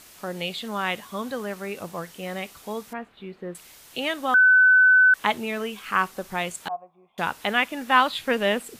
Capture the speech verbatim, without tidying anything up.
for nationwide home delivery of organic cold-pressed juices and well at nearly half the price of a juice shop. And I can vouch for this